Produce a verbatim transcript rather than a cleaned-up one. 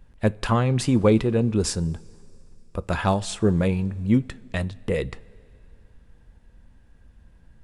At times he waited and listened, but the house remained mute and dead.